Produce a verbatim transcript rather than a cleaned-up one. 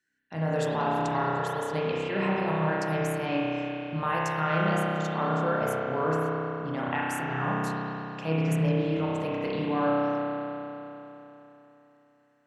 I know there's a lot of photographers listening. If you're having a hard time saying, my time as a photographer is worth, you know, X amount, okay, because maybe you don't think that you are